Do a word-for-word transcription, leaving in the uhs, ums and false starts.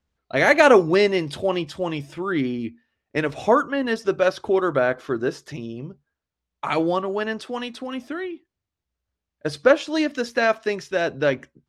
Like, I got to win in twenty twenty-three, and if Hartman is the best quarterback for this team, I want to win in twenty twenty-three. Especially if the staff thinks that, like,